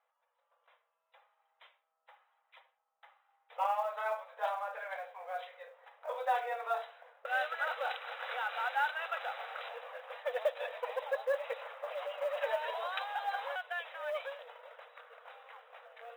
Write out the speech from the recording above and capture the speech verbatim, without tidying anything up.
ආවදා බුදුදහම අතර වෙනස් මොකක්ද කියලා. ඔබ දා කියන බස්. යා සාධාරණයි මචං.